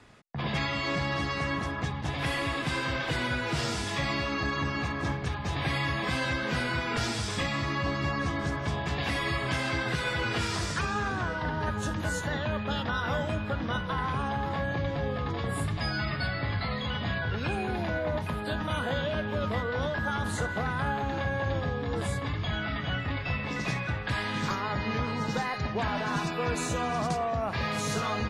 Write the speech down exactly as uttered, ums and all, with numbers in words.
Saw some